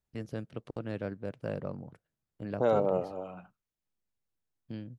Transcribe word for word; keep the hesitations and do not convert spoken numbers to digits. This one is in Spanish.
Piensa en proponer al verdadero amor, en la pobreza. Ah, Mm.